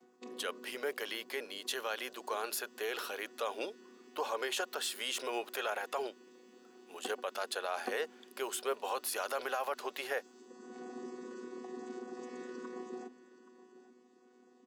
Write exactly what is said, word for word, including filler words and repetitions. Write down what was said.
جب بھی میں گلی کے نیچے والی دکان سے تیل خریدتا ہوں تو ہمیشہ تشویش میں مبتلا رہتا ہوں۔ مجھے پتا چلا ہے کہ اس میں بہت زیادہ ملاوٹ ہوتی ہے۔